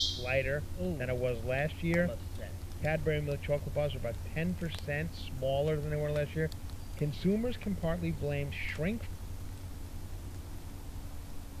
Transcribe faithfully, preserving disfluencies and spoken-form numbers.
lighter Ooh. than it was last year. Cadbury milk chocolate bars are about ten percent smaller than they were last year. Consumers can partly blame shrink